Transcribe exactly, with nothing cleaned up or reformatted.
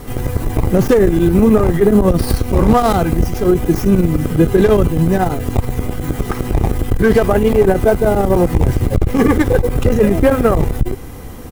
no sé, el mundo que queremos formar, qué sé yo, viste, sin despelotes ni nada. Lucha Panini de La Plata, vamos a ¿qué es el infierno?